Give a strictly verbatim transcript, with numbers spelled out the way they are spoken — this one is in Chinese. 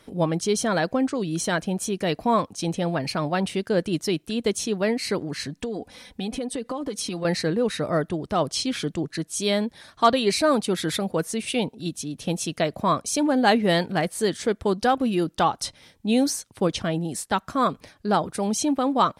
我们接下来关注一下天气概况。今天晚上湾区各地最低的气温是五十度，明天最高的气温是六十二度到七十度之间。好的，以上就是生活资讯以及天气概况。新闻来源来自 triple w dot news for chinese dot com 老中新闻网。